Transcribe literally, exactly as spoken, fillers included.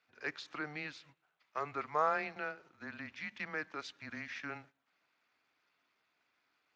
extremism undermine the legitimate aspiration